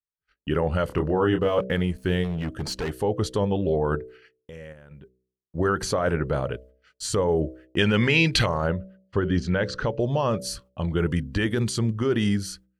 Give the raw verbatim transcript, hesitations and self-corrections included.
You don't have to worry about anything. You can stay focused on the Lord, and we're excited about it. So in the meantime, for these next couple months, I'm going to be digging some goodies